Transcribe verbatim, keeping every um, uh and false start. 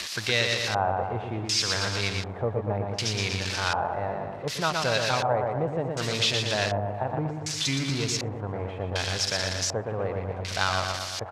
forget uh, the issues surrounding COVID nineteen, uh, and if not the outright misinformation, then at least dubious information that has been circulating about the